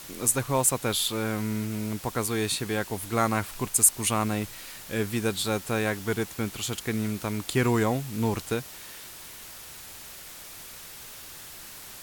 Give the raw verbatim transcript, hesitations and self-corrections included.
Zdechły osa też ym, pokazuje siebie jako w glanach, w kurce skórzanej. Yy, widać, że te jakby rytmy troszeczkę nim tam kierują, nurty.